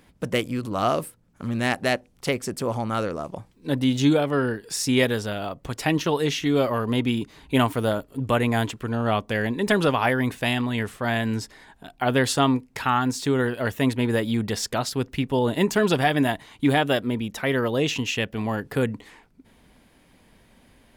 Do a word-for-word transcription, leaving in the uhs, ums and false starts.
but that you love, I mean, that, that takes it to a whole nother level. Now, did you ever see it as a potential issue, or maybe, you know, for the budding entrepreneur out there, in, in terms of hiring family or friends, are there some cons to it, or, or things maybe that you discussed with people in terms of having that, you have that maybe tighter relationship and where it could...